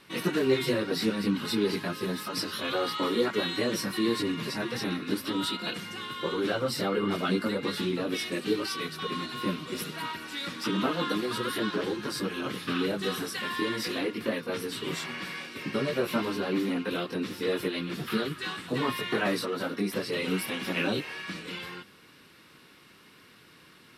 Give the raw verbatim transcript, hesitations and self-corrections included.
Esta tendencia de versiones imposibles y canciones falsas generadas podría plantear desafíos interesantes en la industria musical. Por un lado, se abre un abanico de posibilidades creativas y de experimentación artística. Sin embargo, también surgen preguntas sobre la originalidad de estas canciones y la ética detrás de su uso. ¿Dónde trazamos la línea entre la autenticidad y la imitación? ¿Cómo afectará eso a los artistas y a la industria en general?